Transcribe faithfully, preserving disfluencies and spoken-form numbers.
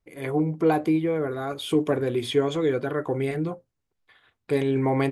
Es un platillo de verdad súper delicioso que yo te recomiendo, que en el momento